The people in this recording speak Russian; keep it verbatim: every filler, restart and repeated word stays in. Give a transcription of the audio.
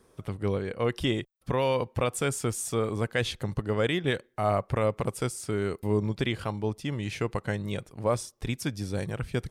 Это в голове. Окей. Про процессы с заказчиком поговорили, а про процессы внутри Humble Team еще пока нет. У вас тридцать дизайнеров, я так